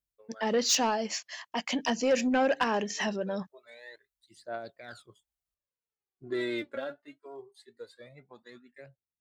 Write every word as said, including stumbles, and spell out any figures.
Ar y traeth ac yn addurno'r ardd hefo nhw. Poner quizá casos de prácticos, situaciones hipotéticas